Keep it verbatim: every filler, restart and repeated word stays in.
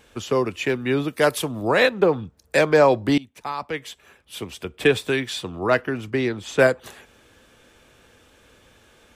Episode of Chin Music got some random M L B topics, some statistics, some records being set.